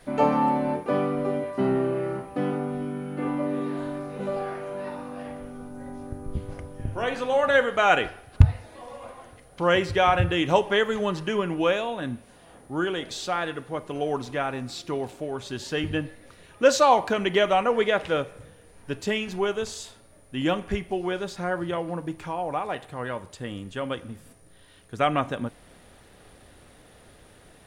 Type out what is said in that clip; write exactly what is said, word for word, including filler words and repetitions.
Praise the Lord, everybody. Praise God indeed. Hope everyone's doing well and really excited of what the Lord has got in store for us this evening. Let's all come together. I know we got the, the teens with us, the young people with us, however y'all want to be called. I like to call y'all the teens. Y'all make me, because I'm not that much.